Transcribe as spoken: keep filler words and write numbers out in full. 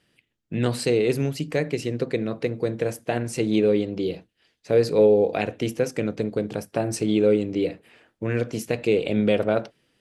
No sé, es música que siento que no te encuentras tan seguido hoy en día, ¿sabes? O artistas que no te encuentras tan seguido hoy en día. Un artista que en verdad